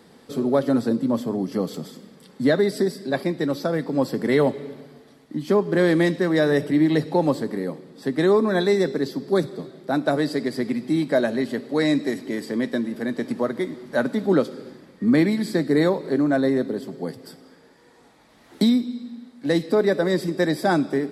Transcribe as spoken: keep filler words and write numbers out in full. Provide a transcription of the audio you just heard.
Los uruguayos nos sentimos orgullosos y a veces la gente no sabe cómo se creó. Y yo brevemente voy a describirles cómo se creó. Se creó en una ley de presupuesto. Tantas veces que se critica las leyes puentes, que se meten diferentes tipos de artículos. MEVIL se creó en una ley de presupuesto. Y la historia también es interesante.